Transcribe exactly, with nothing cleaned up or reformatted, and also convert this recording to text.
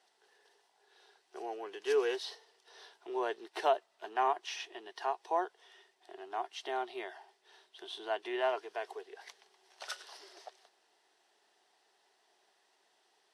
Then what I wanted to do is, I'm going to go ahead and cut a notch in the top part and a notch down here. So as soon as I do that, I'll get back with you.